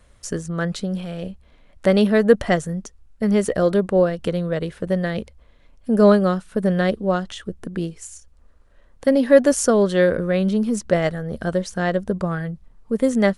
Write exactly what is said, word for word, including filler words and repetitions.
horses munching hay. Then he heard the peasant and his elder boy getting ready for the night, and going off for the night watch with the beasts. Then he heard the soldier arranging his bed on the other side of the barn, with his nephew